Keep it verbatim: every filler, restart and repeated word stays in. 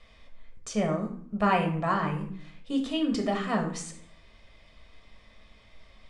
till, by and by, he came to the house,